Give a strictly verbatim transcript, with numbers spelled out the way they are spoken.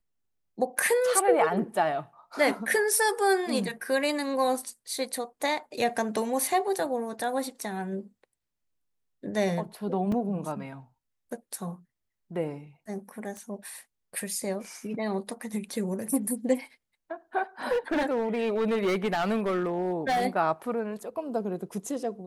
뭐 큰 차라리 숲은, 안 짜요. 네, 큰 숲은 이제 음. 그리는 것이 좋대? 약간 너무 세부적으로 짜고 싶지 않, 네, 어, 저 너무 공감해요. 그쵸. 네. 네, 그래서, 글쎄요. 미래는 어떻게 될지 모르겠는데. 그래도 우리 오늘 얘기 나눈 걸로 네. 뭔가 앞으로는 조금 더 그래도 구체적으로